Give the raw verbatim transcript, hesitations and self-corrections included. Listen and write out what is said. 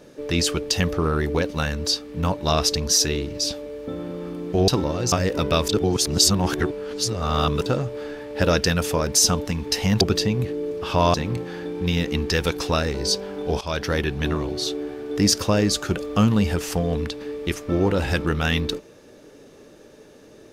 These were temporary wetlands, not lasting seas. Lies above the Zamata had identified something orbiting, hiding near endeavour clays or hydrated minerals. These clays could only have formed if water had remained